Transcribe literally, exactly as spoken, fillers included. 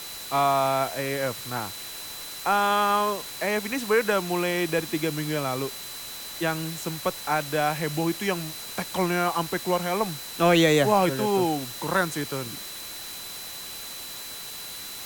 uh, A F. Nah, uh, A F ini sebenarnya udah mulai dari tiga minggu yang lalu. Yang sempet ada heboh itu yang tackle-nya sampai keluar helm. Oh iya iya. Wah itu, itu keren sih itu.